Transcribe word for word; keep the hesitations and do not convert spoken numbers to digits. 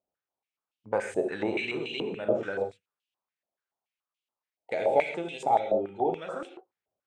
بس ليه ليه ليه ملوش لازمه كافكتفنس على الجول مثلا؟